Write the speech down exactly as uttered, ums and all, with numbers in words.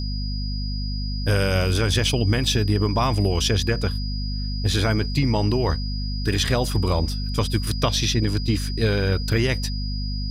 Uh, er zijn zeshonderd mensen die hebben een baan verloren, zeshonderddertig. En ze zijn met tien man door. Er is geld verbrand. Het was natuurlijk een fantastisch innovatief uh, traject.